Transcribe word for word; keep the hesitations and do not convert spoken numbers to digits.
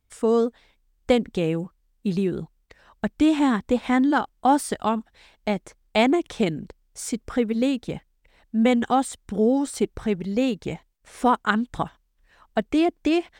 fået den gave i livet. Og det her, det handler også om at anerkende sit privilegie, men også bruge sit privilegie for andre. Og det er det,